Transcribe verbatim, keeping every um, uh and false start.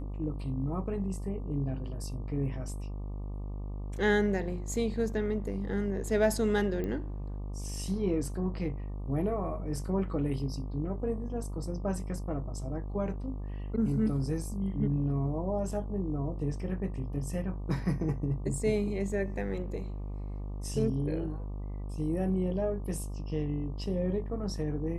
lo que no aprendiste en la relación que dejaste. Ándale, sí, justamente, anda, se va sumando, ¿no? Sí, es como que, bueno, es como el colegio, si tú no aprendes las cosas básicas para pasar a cuarto, Ujú, entonces ujú. no vas a aprender, no, tienes que repetir tercero. Sí, exactamente. Justo. Sí, sí, Daniela, pues qué chévere conocer de